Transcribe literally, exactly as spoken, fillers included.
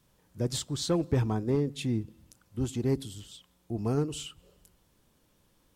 da discussão permanente dos direitos humanos,